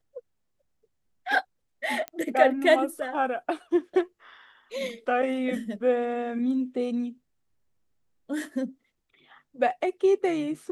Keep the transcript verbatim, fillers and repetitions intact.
ده كان كان كارثة. مسخرة. طيب آه، مين تاني بقى كده يا